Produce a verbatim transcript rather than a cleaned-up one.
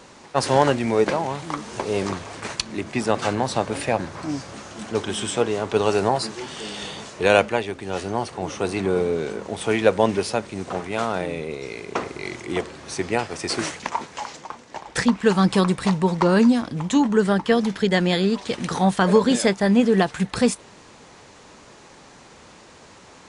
En ce moment, on a du mauvais temps, hein, et les pistes d'entraînement sont un peu fermes. Donc le sous-sol est un peu de résonance. Et là, à la plage, il n'y a aucune résonance. Quand on choisit, le, on choisit la bande de sable qui nous convient, et, et, et c'est bien, c'est souple. Triple vainqueur du prix de Bourgogne, double vainqueur du prix d'Amérique, grand favori cette année de la plus prestigieuse